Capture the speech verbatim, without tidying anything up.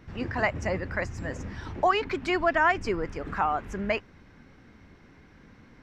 you collect over Christmas. Or you could do what I do with your cards and make